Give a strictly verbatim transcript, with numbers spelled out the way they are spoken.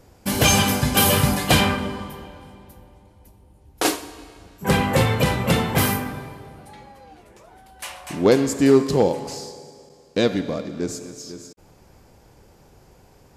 When Steele talks, everybody listens.